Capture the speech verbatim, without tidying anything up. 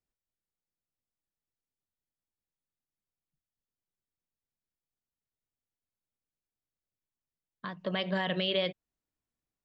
हाँ तो मैं घर में ही रह